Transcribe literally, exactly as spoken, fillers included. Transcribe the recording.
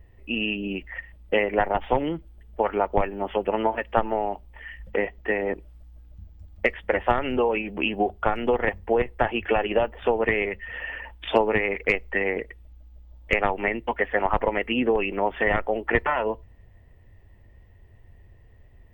y eh, la razón por la cual nosotros nos estamos este, expresando y, y buscando respuestas y claridad sobre sobre este el aumento que se nos ha prometido y no se ha concretado